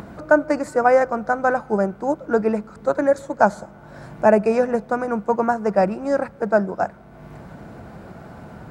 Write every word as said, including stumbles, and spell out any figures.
Es importante que se vaya contando a la juventud lo que les costó tener su casa, para que ellos les tomen un poco más de cariño y respeto al lugar.